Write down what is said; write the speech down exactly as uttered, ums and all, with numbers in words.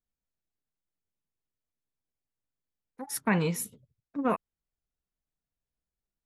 確かに、ただ、